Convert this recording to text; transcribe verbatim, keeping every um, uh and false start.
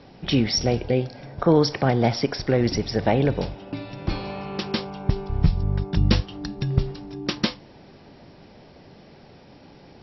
Juice lately, caused by less explosives available.